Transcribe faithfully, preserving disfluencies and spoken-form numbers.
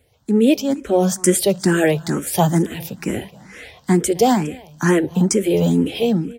Immediate Past District Director of Southern Africa, and today I am interviewing him